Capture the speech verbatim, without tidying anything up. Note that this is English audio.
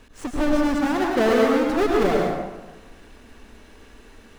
Suppose there's not a failure in Tokyo.